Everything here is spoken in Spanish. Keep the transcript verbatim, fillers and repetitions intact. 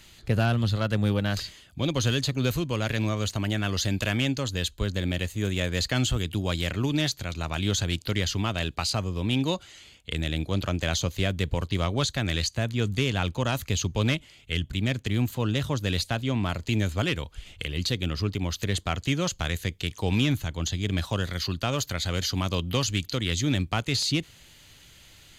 ¿Qué tal, Monserrate? Muy buenas. Bueno, pues el Elche Club de Fútbol ha reanudado esta mañana los entrenamientos después del merecido día de descanso que tuvo ayer lunes tras la valiosa victoria sumada el pasado domingo en el encuentro ante la Sociedad Deportiva Huesca en el estadio del Alcoraz, que supone el primer triunfo lejos del estadio Martínez Valero. El Elche, que en los últimos tres partidos parece que comienza a conseguir mejores resultados tras haber sumado dos victorias y un empate, siete